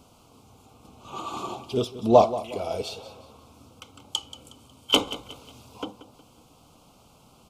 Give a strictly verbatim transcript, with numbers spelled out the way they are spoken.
Just luck, guys.